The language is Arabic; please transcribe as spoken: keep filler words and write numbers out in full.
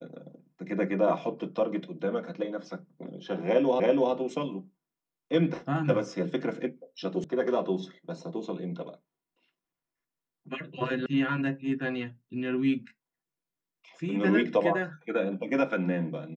انت كده كده حط التارجت قدامك، هتلاقي نفسك شغال وشغال وهتوصل له. امتى فاهمك. بس هي الفكره في امتى، مش هتوصل كده كده هتوصل، بس هتوصل امتى بقى؟ برضه في عندك ايه تانية؟ النرويج، في النرويج بلد طبعا، كده. كده انت كده فنان بقى،